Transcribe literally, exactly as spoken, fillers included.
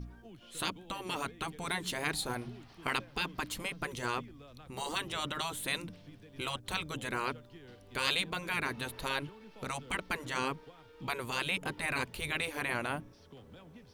ਸਭ ਤੋਂ ਮਹੱਤਵਪੂਰਨ ਸ਼ਹਿਰ ਸਨ ਹੜੱਪਾ ਪੱਛਮੀ ਪੰਜਾਬ, ਮੋਹਨਜੋਦੜੋ ਸਿੰਧ, ਲੋਥਲ ਗੁਜਰਾਤ, ਕਾਲੀਬੰਗਾ ਰਾਜਸਥਾਨ, ਰੋਪੜ ਪੰਜਾਬ, ਬਨਵਾਲੀ ਅਤੇ ਰਾਖੀਗੜ੍ਹੀ ਹਰਿਆਣਾ।